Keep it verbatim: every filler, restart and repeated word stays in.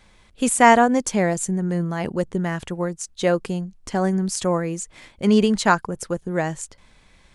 He sat on the terrace in the moonlight with them afterwards, joking, telling them stories, and eating chocolates with the rest.